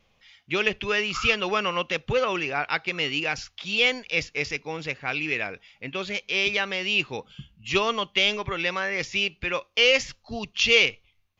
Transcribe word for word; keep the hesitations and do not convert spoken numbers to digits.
Yo le estuve diciendo, bueno, no te puedo obligar a que me digas quién es ese concejal liberal. Entonces ella me dijo, yo no tengo problema de decir, pero escuché